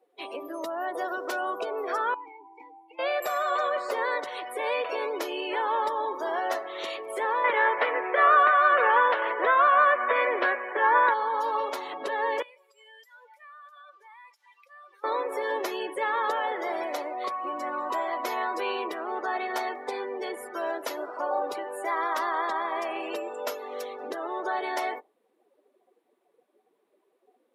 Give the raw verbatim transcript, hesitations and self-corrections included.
In the words of a broken heart, emotion taking me over, tied up in sorrow, lost in my soul. But if you don't come back, come home to me, darling. You know that there'll be nobody left in this world to hold you tight. Nobody left.